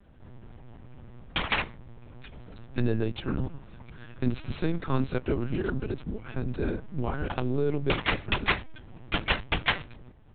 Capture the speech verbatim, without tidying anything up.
and then they turn off. And it's the same concept over here, but it's had the wire a little bit different.